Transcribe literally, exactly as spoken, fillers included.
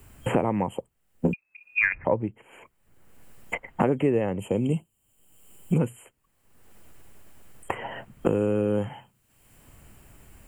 العب مع صحابي حاجه كده يعني، فاهمني؟ بس أه